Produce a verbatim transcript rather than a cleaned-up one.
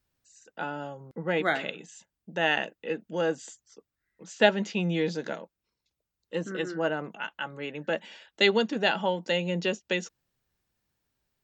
um, rape right. case that it was seventeen years ago. Is mm-hmm. is what I'm I'm reading, but they went through that whole thing and just basically